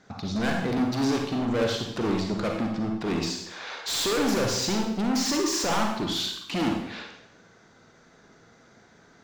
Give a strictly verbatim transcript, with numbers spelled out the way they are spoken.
né? Ele diz aqui no verso três do capítulo três: sois assim insensatos, que